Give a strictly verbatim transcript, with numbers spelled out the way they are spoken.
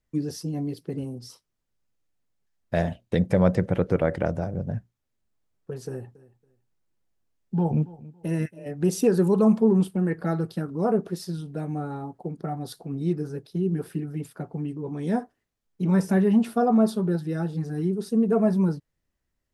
Fiz assim a minha experiência. É, tem que ter uma temperatura agradável, né? Pois é. Bom, Hum. é, Bessias, eu vou dar um pulo no supermercado aqui agora. Eu preciso dar uma, comprar umas comidas aqui. Meu filho vem ficar comigo amanhã. E mais tarde a gente fala mais sobre as viagens aí. Você me dá mais umas